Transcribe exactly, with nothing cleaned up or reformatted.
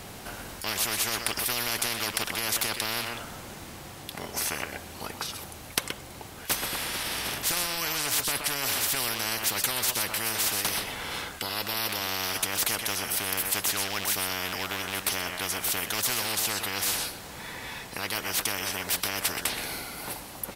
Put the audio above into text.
Alright, sorry, sorry, put the filler back in, go put the gas cap on. Oh, fat legs. So I went with a Spectra Filler Max, I call it Spectra, say, blah, blah, blah, gas cap doesn't fit, fits the old one fine, ordered a new cap, doesn't fit, go through the whole circus, and I got this guy, his name's Patrick.